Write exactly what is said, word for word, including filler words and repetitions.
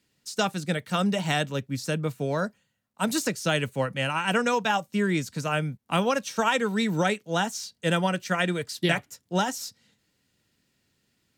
stuff is going to come to head, like we've said before. I'm just excited for it, man. I, I don't know about theories because I'm I want to try to rewrite less and I want to try to expect yeah. less.